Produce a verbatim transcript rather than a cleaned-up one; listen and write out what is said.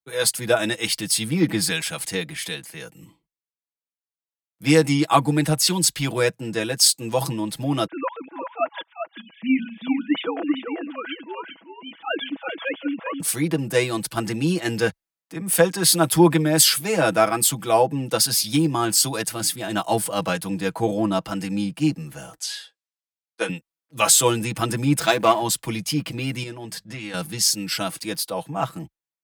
erst wieder eine echte Zivilgesellschaft hergestellt werden. Wer die Argumentationspirouetten der letzten Wochen und Monate noch im Kopf hat, hat die Ziele so sicher um die Ohren verschwunden. Die falschen Versprechen von Freedom Day und Pandemieende, dem fällt es naturgemäß schwer, daran zu glauben, dass es jemals so etwas wie eine Aufarbeitung der Corona-Pandemie geben wird. Denn was sollen die Pandemietreiber aus Politik, Medien und der Wissenschaft jetzt auch machen?